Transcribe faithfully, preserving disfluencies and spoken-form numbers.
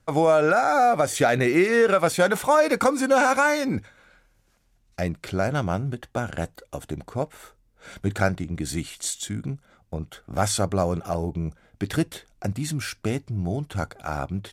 Voilà, was für eine Ehre, was für eine Freude, kommen Sie nur herein. Ein kleiner Mann mit Barett auf dem Kopf, mit kantigen Gesichtszügen und wasserblauen Augen betritt an diesem späten Montagabend